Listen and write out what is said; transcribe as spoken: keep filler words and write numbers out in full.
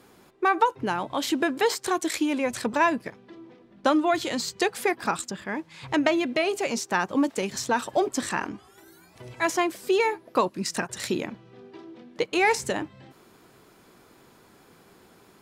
Maar wat nou als je bewust strategieën leert gebruiken? Dan word je een stuk veerkrachtiger en ben je beter in staat om met tegenslagen om te gaan. Er zijn vier copingstrategieën. De eerste